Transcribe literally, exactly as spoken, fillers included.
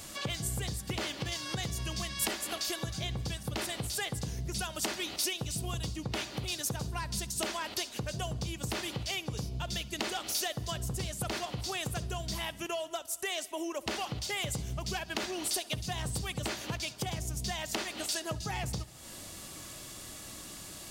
Incense getting men lynched and when tents, no killing infants for ten cents. Cause I'm a street genius with a unique penis. Got fly chicks on my dick that don't even speak English. I'm making ducks shed much tears. I fuck queers. I don't have it all upstairs, but who the fuck cares? I'm grabbing brews, taking fast swingers. I get cash and stash niggas and harass them.